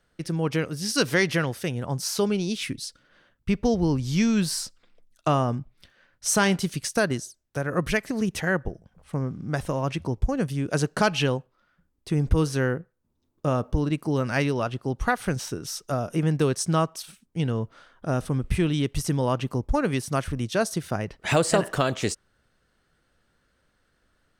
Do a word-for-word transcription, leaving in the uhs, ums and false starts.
it's a more general, this is a very general thing, you know, on so many issues. People will use um, scientific studies that are objectively terrible from a methodological point of view as a cudgel to impose their uh, political and ideological preferences, uh, even though it's not, you know, uh, from a purely epistemological point of view, it's not really justified. How self-conscious?